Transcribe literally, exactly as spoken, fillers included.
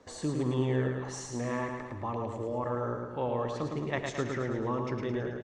a souvenir, a snack, a bottle of water, or something extra during lunch or dinner.